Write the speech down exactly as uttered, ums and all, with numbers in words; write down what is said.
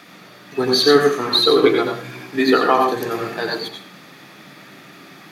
When served from a soda gun, these are often known as